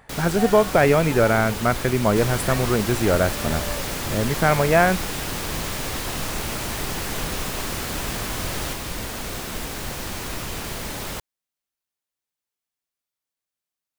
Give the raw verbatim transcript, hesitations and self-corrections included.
حضرت باب بیانی دارند، من خیلی مایل هستم اون رو اینجا زیارت کنم. میفرمایند